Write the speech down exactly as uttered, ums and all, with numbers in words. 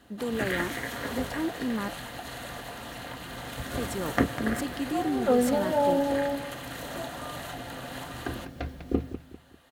दलाया गोथां इमाद बायजोआव मोनसे गिदिर मुगल सेनाखौ